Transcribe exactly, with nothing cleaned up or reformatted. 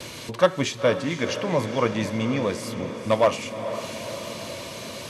Вот как вы считаете, Игорь, что у нас в городе изменилось, на ваш